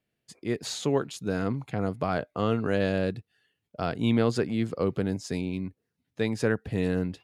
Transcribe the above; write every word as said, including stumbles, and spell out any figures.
it sorts them kind of by unread, uh, emails that you've opened and seen, things that are pinned,